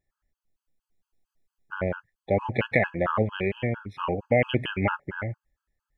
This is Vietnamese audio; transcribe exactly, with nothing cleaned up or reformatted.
À, có một cái cảnh nào với số bao nhiêu tiền mặt nữa.